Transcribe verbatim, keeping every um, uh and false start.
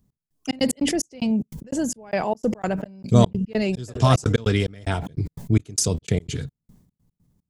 And it's interesting. This is why I also brought up in well, the beginning. There's a possibility it may happen. We can still change it.